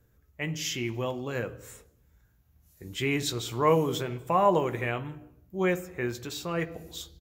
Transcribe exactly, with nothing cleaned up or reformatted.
and she will live." And Jesus rose and followed him with his disciples.